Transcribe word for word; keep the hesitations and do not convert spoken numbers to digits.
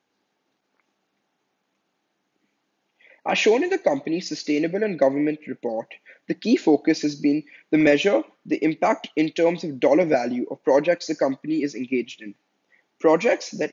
As shown in the company's Sustainable and Government report, the key focus has been to measure the impact in terms of dollar value of projects the company is engaged in. Projects that